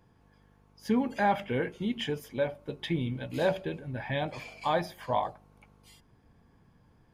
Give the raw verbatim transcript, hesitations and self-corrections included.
Soon after, Nietzsche left the team and left it in the hands of IceFrog.